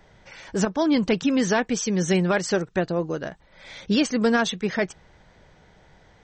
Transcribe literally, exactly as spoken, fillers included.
заполнен такими записями за январь сорок пятого года. Если бы наши пехотинцы